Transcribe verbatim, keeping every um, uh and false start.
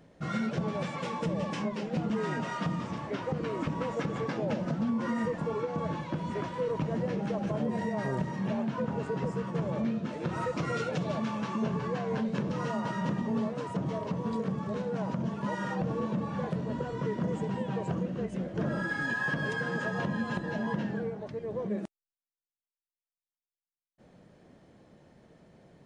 Gómez.